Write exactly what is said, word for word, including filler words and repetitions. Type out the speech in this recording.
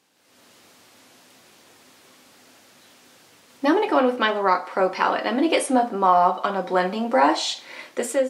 Now I'm going to go in with my Lorac Pro palette. I'm going to get some of Mauve on a blending brush. This is